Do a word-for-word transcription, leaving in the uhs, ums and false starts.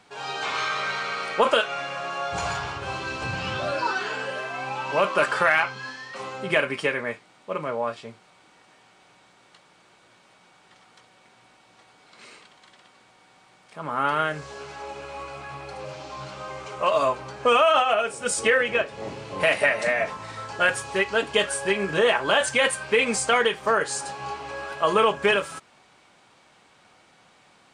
What the? What the crap? You gotta be kidding me. What am I watching? Come on. Uh-oh. Ah, it's the scary guy. Heh heh heh. Let's let's get things yeah, let's get things started first. A little bit of